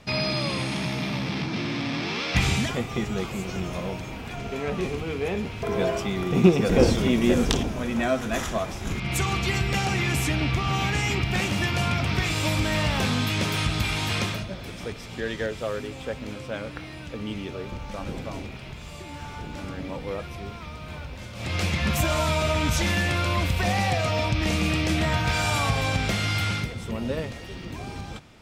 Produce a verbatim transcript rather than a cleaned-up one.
He's making his new home. Getting ready to move in? He's got a T V. He's got a T V. What he now is an Xbox. Told you no use in putting faith in our faithful man. Looks like security guards already checking this out immediately. It's on his phone. Wondering what we're up to. Don't you fail me now. Just one day.